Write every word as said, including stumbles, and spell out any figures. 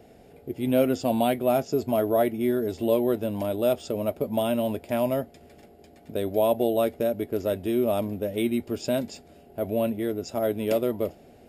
If you notice on my glasses, my right ear is lower than my left, so when I put mine on the counter, they wobble like that because I do. I'm the eighty percent, have one ear that's higher than the other, but